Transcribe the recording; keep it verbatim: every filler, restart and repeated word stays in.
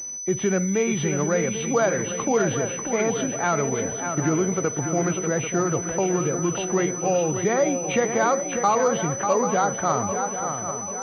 It's an amazing array of sweaters, quarter zips, pants, and outerwear. If you're looking for the performance dress shirt or polo that looks great all day, check out collars and co dot com.